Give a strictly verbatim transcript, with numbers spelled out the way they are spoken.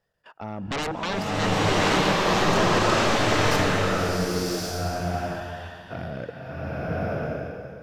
Uh, but I'm also